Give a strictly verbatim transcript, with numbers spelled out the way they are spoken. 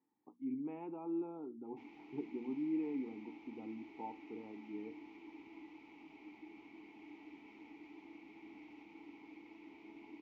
Il metal, devo, devo dire, io vengo più dall'hip hop, reggae.